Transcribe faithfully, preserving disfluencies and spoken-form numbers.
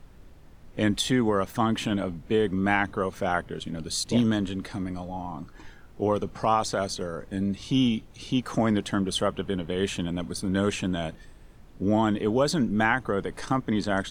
and two were a function of big macro factors, you know, the steam yeah. engine coming along or the processor. And he he coined the term disruptive innovation, and that was the notion that, one, it wasn't macro, that companies actually